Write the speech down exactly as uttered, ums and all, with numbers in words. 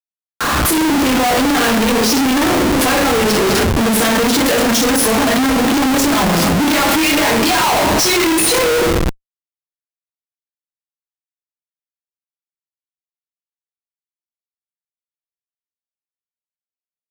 Ziehen Sie wollen an die Routine, folgerichtig. Und das ist wichtig, dass ein schönes Wochenende und ein bisschen aus. Ja, vielen Dank. Ja auch. Tschüss.